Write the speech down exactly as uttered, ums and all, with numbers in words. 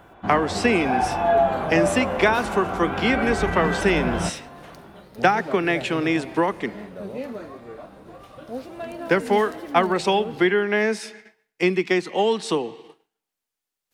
our sins and seek God for forgiveness of our sins, that connection is broken. Therefore, unresolved bitterness indicates also